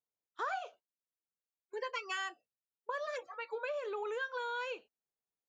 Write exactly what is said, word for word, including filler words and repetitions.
เฮ้ย! มึงจะแต่งงาน เมื่อไหร่ ทำไมกูไม่เห็นรู้เรื่องเลย?